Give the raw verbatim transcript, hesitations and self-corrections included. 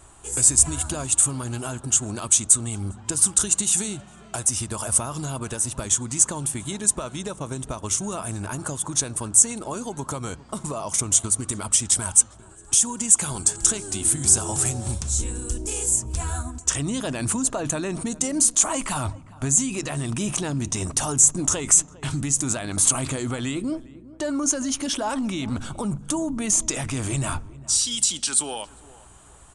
Es ist nicht leicht, von meinen alten Schuhen Abschied zu nehmen. Das tut richtig weh. Als ich jedoch erfahren habe, dass ich bei Schuhdiscount für jedes Paar wiederverwendbare Schuhe einen Einkaufsgutschein von zehn Euro bekomme, war auch schon Schluss mit dem Abschiedsschmerz. Schuhdiscount trägt die Füße auf Händen. Trainiere dein Fußballtalent mit dem Striker. Besiege deinen Gegner mit den tollsten Tricks. Bist du seinem Striker überlegen? Dann muss er sich geschlagen geben und du bist der Gewinner.